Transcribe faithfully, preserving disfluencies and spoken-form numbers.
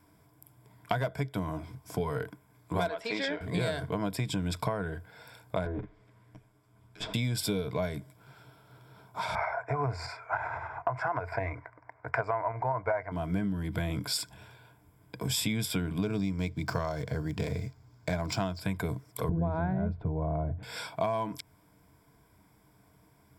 I got picked on for it. By, by the teacher? teacher? Yeah, yeah, by my teacher, Miss Carter. Like, she used to, like, it was, I'm trying to think, because I'm, I'm going back in my memory banks. She used to literally make me cry every day. And I'm trying to think of a reason why? as to why. Um,